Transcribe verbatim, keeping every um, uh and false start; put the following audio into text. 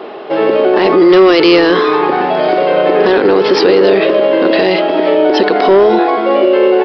I have no idea. I don't know what's this way either. Okay. It's like a pole.